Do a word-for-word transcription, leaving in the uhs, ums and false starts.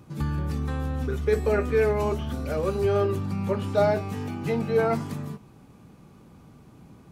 bell pepper, carrots, uh, onion, cornstarch, ginger,